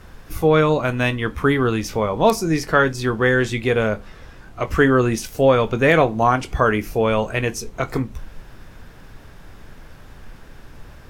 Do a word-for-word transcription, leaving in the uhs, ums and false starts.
foil and then your pre-release foil. Most of these cards, your rares, you get a a pre-release foil, but they had a launch party foil, and it's a comp-